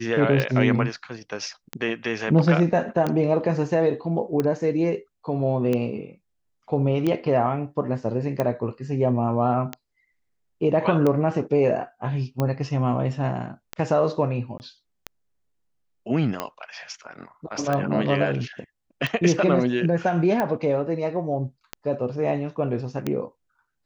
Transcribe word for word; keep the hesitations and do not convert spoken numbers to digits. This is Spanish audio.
Sí, Pero ha- había sí, varias cositas de, de esa no sé si época. ta- también alcanzaste a ver como una serie como de comedia que daban por las tardes en Caracol que se llamaba, era con ¿Cuál? Lorna Cepeda. Ay, ¿cómo era que se llamaba esa? Casados con hijos. Uy, no, parece hasta, no, No, hasta no, allá no no, me no la llega el... viste. Y es Esa que no no es, me llega. no es tan vieja porque yo tenía como catorce años cuando eso salió.